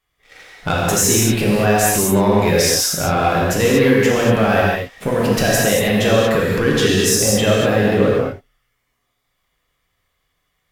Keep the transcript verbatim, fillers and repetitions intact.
uh, to see who can last the longest. Uh, today we are joined by former contestant Angelica Bridges. Angelica, how you doing?